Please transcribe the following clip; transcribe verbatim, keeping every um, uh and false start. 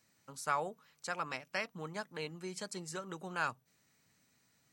Tháng sáu, chắc là mẹ Tết muốn nhắc đến vi chất dinh dưỡng đúng không nào?